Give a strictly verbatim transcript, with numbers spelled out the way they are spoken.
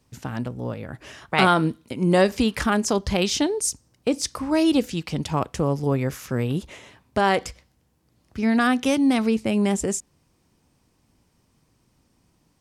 find a lawyer. Right. Um, no fee consultations. It's great if you can talk to a lawyer free, but you're not getting everything necessary.